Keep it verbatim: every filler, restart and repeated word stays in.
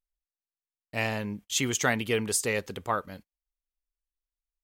And she was trying to get him to stay at the department.